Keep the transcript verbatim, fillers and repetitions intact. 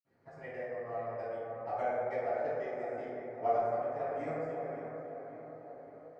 Fascinate అయిన వాళ్ళు ఉంటుంది. అక్కడ ఉంటే పరిచయం చేసేసి వాళ్ళకి సంబంధించిన థియరమ్స్ ఉంటాయి.